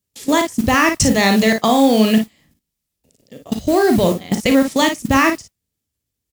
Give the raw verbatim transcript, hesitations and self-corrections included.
reflects back to them their own horribleness. It reflects back